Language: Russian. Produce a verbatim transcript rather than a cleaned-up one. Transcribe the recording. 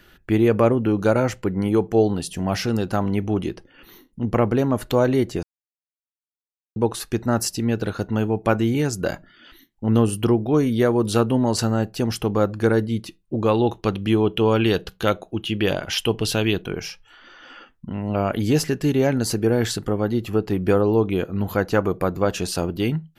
Переоборудую гараж под нее полностью. Машины там не будет. Проблема в туалете. Бокс в пятнадцати метрах от моего подъезда. Но с другой я вот задумался над тем, чтобы отгородить уголок под биотуалет, как у тебя. Что посоветуешь? Если ты реально собираешься проводить в этой берлоге, ну хотя бы по два часа в день,